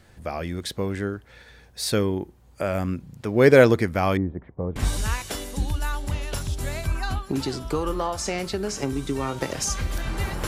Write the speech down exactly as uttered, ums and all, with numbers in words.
value exposure. So um, the way that I look at value exposure, we just go to Los Angeles and we do our best.